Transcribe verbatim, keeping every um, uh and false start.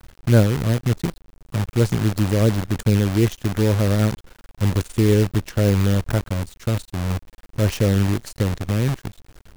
No, I admit it. I'm pleasantly divided between a wish to draw her out and the fear of betraying Mayor Packard's trust in me by showing the extent of my interest.